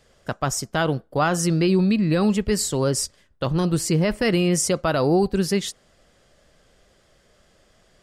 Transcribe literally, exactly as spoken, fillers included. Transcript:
capacitaram quase meio milhão de pessoas, tornando-se referência para outros estados.